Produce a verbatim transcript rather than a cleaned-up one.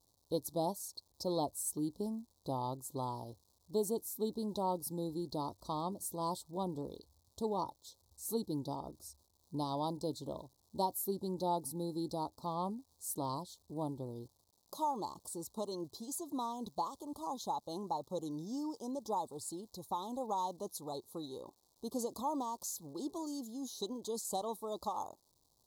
It's best to let sleeping dogs lie. Visit sleeping dogs movie dot com slash Wondery to watch Sleeping Dogs, now on digital. That's sleeping dogs movie dot com slash Wondery. CarMax is putting peace of mind back in car shopping by putting you in the driver's seat to find a ride that's right for you. Because at CarMax, we believe you shouldn't just settle for a car.